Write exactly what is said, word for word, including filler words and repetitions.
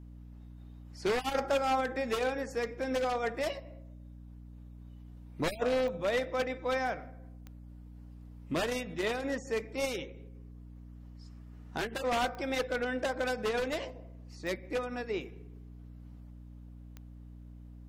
సువార్త కాబట్టి, దేవుని శక్తి ఉంది కాబట్టి వారు భయపడిపోయారు. మరి దేవుని శక్తి అంటే వాక్యం ఎక్కడుంటే అక్కడ దేవుని శక్తి ఉన్నది.